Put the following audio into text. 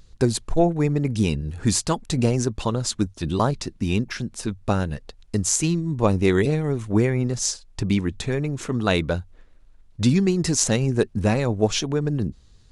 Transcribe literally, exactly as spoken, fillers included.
Those poor women again, who stopped to gaze upon us with delight at the entrance of Barnet, and seem by their air of weariness to be returning from labour. Do you mean to say that they are washerwomen and